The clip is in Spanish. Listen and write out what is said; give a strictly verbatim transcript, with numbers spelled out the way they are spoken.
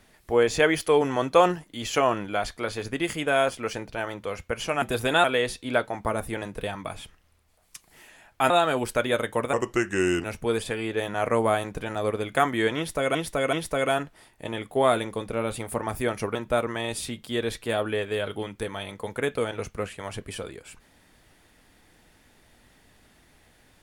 Pues se ha visto un montón y son las clases dirigidas, los entrenamientos personales de Nadales y la comparación entre ambas. A nada me gustaría recordarte que nos puedes seguir en arroba entrenador del cambio en Instagram, Instagram, Instagram, en el cual encontrarás información sobre orientarme si quieres que hable de algún tema en concreto en los próximos episodios.